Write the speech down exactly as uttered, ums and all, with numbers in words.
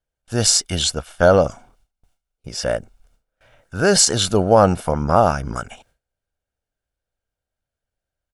"This is the fellow," he said. "This is the one for my money."